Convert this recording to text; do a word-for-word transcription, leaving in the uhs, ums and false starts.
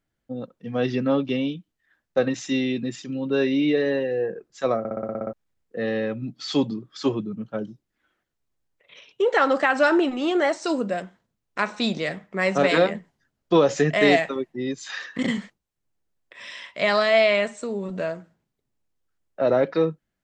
Imagina alguém tá nesse, nesse mundo aí, é, sei lá, é, surdo, surdo, no caso. Então, no caso, a menina é surda. A filha mais Ah, é? velha. Pô, acertei, É, tava aqui isso. ela é surda. Caraca,